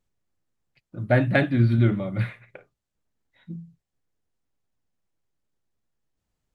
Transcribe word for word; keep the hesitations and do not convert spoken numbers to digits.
Ben ben de üzülürüm abi.